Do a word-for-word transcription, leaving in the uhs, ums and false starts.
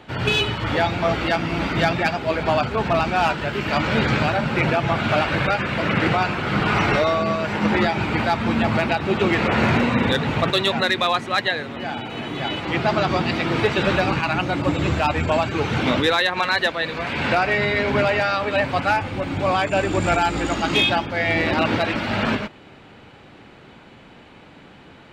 yang yang yang dianggap oleh Bawaslu melanggar. Jadi kami sekarang tidak melakukan penertiban uh, seperti yang kita punya perda tujuh gitu. Jadi petunjuk ya. Dari Bawaslu aja gitu. Ya, ya. Kita melakukan eksekusi sesuai dengan arahan dan petunjuk dari Bawaslu. Nah, wilayah mana aja Pak ini Pak? Dari wilayah wilayah kota, mulai dari Bundaran Binokasi sampai Alam Sari.